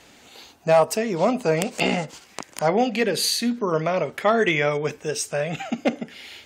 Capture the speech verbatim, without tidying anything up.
Now, I'll tell you one thing. I won't get a super amount of cardio with this thing.